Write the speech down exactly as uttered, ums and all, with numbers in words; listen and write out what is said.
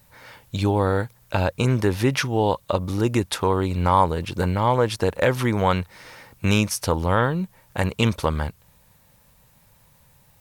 your uh, individual obligatory knowledge, the knowledge that everyone needs to learn and implement.